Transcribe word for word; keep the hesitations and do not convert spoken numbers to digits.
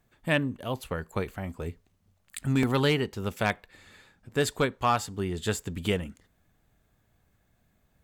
and elsewhere, quite frankly. And we relate it to the fact that this quite possibly is just the beginning.